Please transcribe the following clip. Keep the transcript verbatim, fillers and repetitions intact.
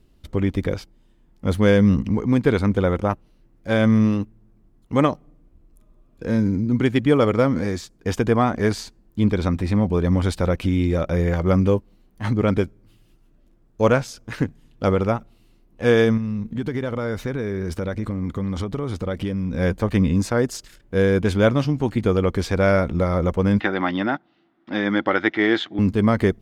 políticas. Es muy, muy, muy interesante, la verdad. Um, bueno, en un principio, la verdad, es, este tema es interesantísimo. Podríamos estar aquí eh, hablando durante horas, la verdad. Eh, yo te quería agradecer eh, estar aquí con, con nosotros, estar aquí en eh, Talking Insights, eh, desvelarnos un poquito de lo que será la, la ponencia de mañana. Eh, me parece que es un tema que